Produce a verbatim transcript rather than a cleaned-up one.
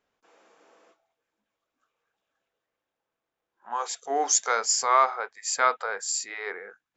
московская сага десятая серия